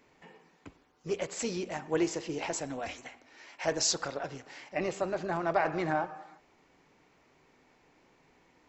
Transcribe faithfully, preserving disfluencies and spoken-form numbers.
مئة سيئة وليس فيه حسنة واحدة. هذا السكر الأبيض، يعني صنفنا هنا بعد منها